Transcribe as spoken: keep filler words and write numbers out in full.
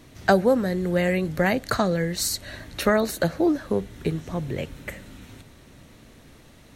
A woman wearing bright colors twirls a hula hoop in public.